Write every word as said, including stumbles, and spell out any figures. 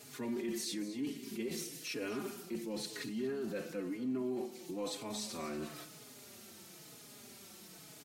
From its unique gesture, it was clear that the rhino was hostile.